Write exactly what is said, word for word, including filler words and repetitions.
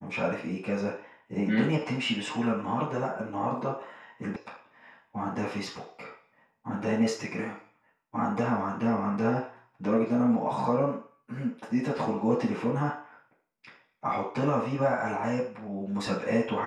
مش عارف ايه كذا. الدنيا مم. بتمشي بسهولة النهاردة. لا النهاردة وعندها فيسبوك وعندها انستجرام وعندها وعندها وعندها لدرجة ان انا مؤخرا ابتديت ادخل جوه تليفونها احط لها فيه بقى العاب ومسابقات